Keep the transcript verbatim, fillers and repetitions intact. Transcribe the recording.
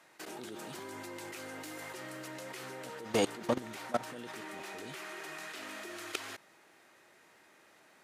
ಈ ರೀತಿ ಮತ್ತೆ ಬ್ಯಾಕ್ ಬಂದು ಬುಕ್ ಮಾರ್ಕ್ನಲ್ಲಿ ಕ್ಲಿಕ್ ಮಾಡ್ಕೊಳ್ಳಿ.